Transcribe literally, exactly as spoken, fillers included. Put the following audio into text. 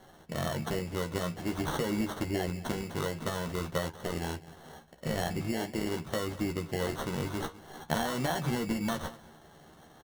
uh, James Earl Jones, because you're so used to hearing James Earl Jones as Darth Vader, and to hear David Crosby, the voice, and it was just, and I imagine it would be much